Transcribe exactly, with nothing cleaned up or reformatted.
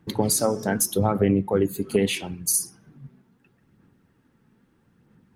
consultants to have any qualifications.